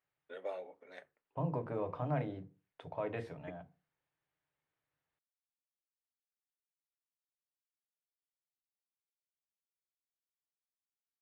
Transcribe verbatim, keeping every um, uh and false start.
ね、バンコクね。バンコクはかなり都会ですよね。